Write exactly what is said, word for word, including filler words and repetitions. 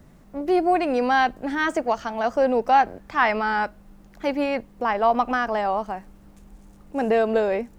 พี่พูดอย่างนี้มาห้าสิบกว่าครั้งแล้วคือหนูก็ถ่ายมาให้พี่หลายรอบมากๆแล้วอะค่ะเหมือนเดิมเลย